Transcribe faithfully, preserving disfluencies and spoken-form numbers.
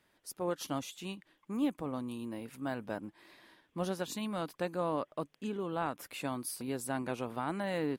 społeczności niepolonijnej w Melbourne. Może zacznijmy od tego, od ilu lat ksiądz jest zaangażowany,